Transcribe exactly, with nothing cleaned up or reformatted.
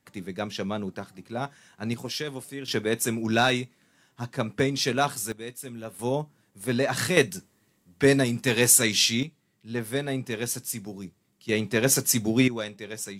וגם שמענו אותך דקלה. אני חושב, אופיר, שבעצם אולי הקמפיין שלך זה בעצם לבוא ולאחד בין האינטרס האישי לבין האינטרס הציבורי. כי האינטרס הציבורי הוא האינטרס האישי.